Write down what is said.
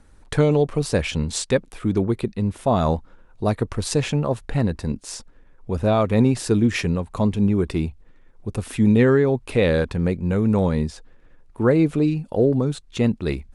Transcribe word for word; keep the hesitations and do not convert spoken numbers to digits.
Eternal procession stepped through the wicket in file like a procession of penitents, without any solution of continuity, with a funereal care to make no noise, gravely, almost gently,